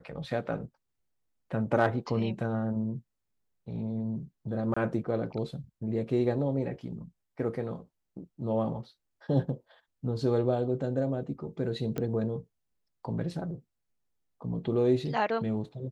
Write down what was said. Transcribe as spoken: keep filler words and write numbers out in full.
que no sea tan, tan trágico ni Sí, tan eh, dramático la cosa. El día que diga, no, mira, aquí no, creo que no, no vamos. No se vuelva algo tan dramático, pero siempre es bueno conversarlo. Como tú lo dices, claro. me gusta,